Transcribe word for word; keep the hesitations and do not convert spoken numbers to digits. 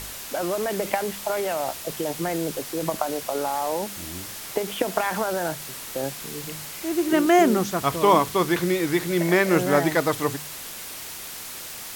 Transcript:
εγώ με δεκάμιση χρόνια εκλεγμένη με τον κύριο Παπα-Νικολάου, mm. τέτοιο πράγμα δεν αφήσει. Έδειχνε μένος αυτό. Αυτό, αυτό δείχνει, δείχνει μένος, δηλαδή καταστροφή.